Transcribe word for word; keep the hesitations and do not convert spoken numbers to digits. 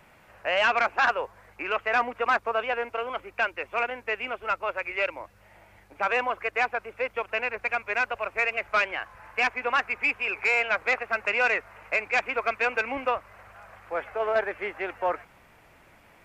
Eh, abrazado, y lo será mucho más todavía dentro de unos instantes. Solamente dinos una cosa, Guillermo. Sabemos que te ha satisfecho obtener este campeonato por ser en España. ¿Te ha sido más difícil que en las veces anteriores en que has sido campeón del mundo? Pues todo es difícil porque